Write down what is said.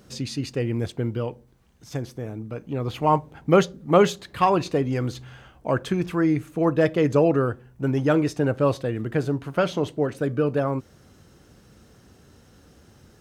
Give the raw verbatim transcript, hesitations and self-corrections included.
S E C stadium that's been built since then. But, you know, the Swamp, most most college stadiums are two, three, four decades older than the youngest N F L stadium, because in professional sports, they build down